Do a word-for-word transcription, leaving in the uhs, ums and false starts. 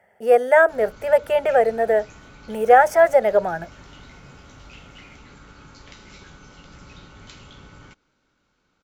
എല്ലാം നിർത്തിവെക്കേണ്ടി വരുന്നത് നിരാശാജനകമാണ്.